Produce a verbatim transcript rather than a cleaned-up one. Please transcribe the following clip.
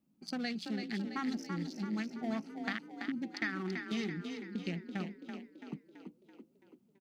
isolation and promises and went off back to the town again to get help.